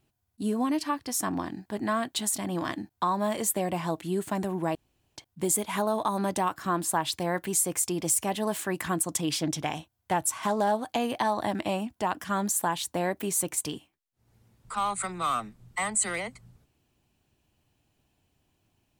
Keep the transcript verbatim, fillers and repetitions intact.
You want to talk to someone, but not just anyone. Alma is there to help you find the right. Visit helloalma.com slash therapy sixty to schedule a free consultation today. That's hello, A L M A dot com slash therapy sixty. Call from mom. Answer it.